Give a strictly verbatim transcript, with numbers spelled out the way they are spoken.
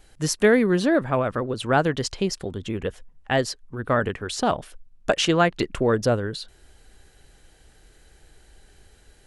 This very reserve, however, was rather distasteful to Judith, as regarded herself, but she liked it towards others.